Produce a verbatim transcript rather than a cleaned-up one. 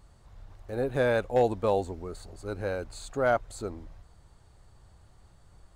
And it had all the bells and whistles. It had straps and